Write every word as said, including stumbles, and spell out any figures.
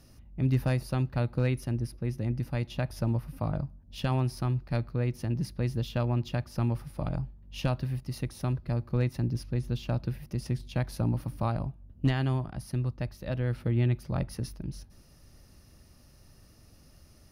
M D five sum calculates and displays the M D five checksum of a file. SHA one sum calculates and displays the SHA one checksum of a file. SHA two fifty-six sum calculates and displays the SHA two fifty-six checksum of a file. Nano, a simple text editor for Unix-like systems.